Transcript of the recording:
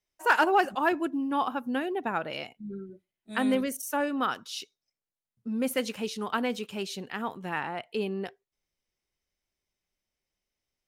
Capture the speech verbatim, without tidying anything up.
So otherwise, I would not have known about it. Mm. And there is so much miseducation or uneducation out there in